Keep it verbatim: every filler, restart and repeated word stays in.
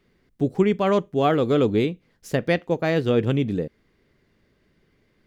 পুখুৰী পাৰত পোৱাৰ লগে লগেই চেপেত ককায়ে জয়ধ্বনি দিলে